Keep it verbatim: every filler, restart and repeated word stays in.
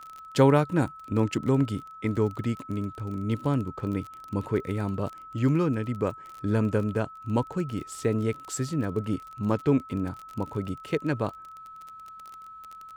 ꯆꯥꯎꯔꯥꯛꯅ ꯅꯣꯡꯆꯨꯞꯂꯣꯝꯒꯤ Indo Greek ꯅꯤꯡꯊꯧ ꯅꯤꯄꯥꯟꯕꯨ ꯈꯪꯅꯩ, ꯃꯈꯣꯏ ꯑꯌꯥꯝꯕ ꯌꯨꯝꯂꯣꯟꯅꯔꯤꯕ ꯂꯝꯗꯝꯗ ꯃꯈꯣꯏꯒꯤ ꯁꯦꯟꯌꯦꯛ ꯁꯤꯖꯤꯟꯅꯕꯒꯤ ꯃꯇꯨꯡ ꯏꯟꯅ ꯃꯈꯣꯏꯒꯤ ꯈꯦꯠꯅꯕ